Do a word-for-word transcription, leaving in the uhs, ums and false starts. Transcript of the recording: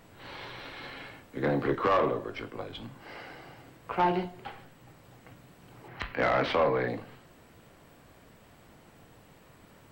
You're getting pretty crowded over at your place, huh? Crowded? Yeah, I saw the